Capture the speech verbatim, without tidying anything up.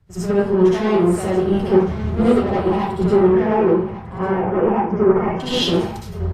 Medical training so that you can look at what you have to do in training, uh, what you have to do in practitioner.